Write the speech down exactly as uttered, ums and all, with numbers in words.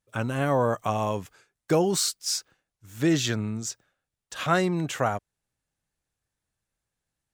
an hour of ghosts, visions, time travel.